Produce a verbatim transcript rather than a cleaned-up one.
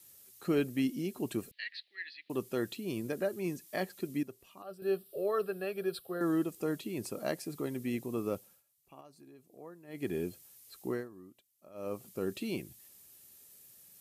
could be equal to, if x squared is equal to thirteen, that, that means x could be the positive or the negative square root of thirteen. So x is going to be equal to the positive or negative square root of thirteen.